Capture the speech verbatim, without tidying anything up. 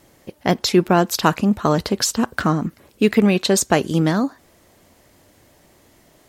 at two broads talking politics dot com. You can reach us by email